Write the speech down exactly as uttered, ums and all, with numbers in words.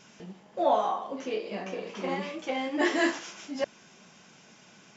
!wah! okay okay can can